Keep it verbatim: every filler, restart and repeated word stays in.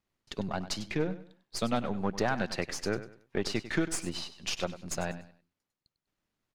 nicht um antike, sondern um moderne Texte, welche kürzlich entstanden seien.